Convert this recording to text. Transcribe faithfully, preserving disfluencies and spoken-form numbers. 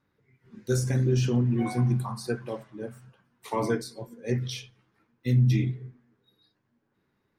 This can be shown using the concept of left cosets of "H" in "G".